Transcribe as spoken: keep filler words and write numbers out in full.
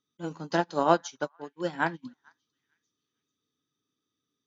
L'ho incontrato oggi, dopo due anni.